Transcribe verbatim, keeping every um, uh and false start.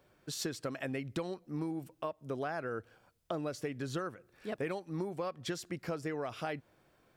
system, and they don't move up the ladder unless they deserve it. Yep. They don't move up just because they were a high